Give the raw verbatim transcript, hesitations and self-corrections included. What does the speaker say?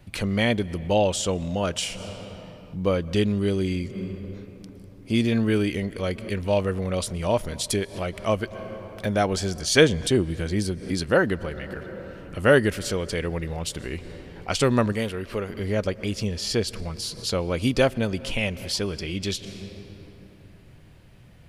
commanded the ball so much, but didn't really, he didn't really in, like involve everyone else in the offense to like of it, and that was his decision too, because he's a he's a very good playmaker, a very good facilitator when he wants to be. I still remember games where he put a, he had like eighteen assists once, so like he definitely can facilitate. He just